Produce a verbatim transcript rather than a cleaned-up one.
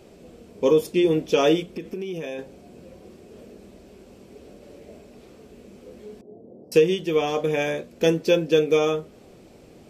और उसकी ऊंचाई कितनी है? सही जवाब है कंचनजंगा।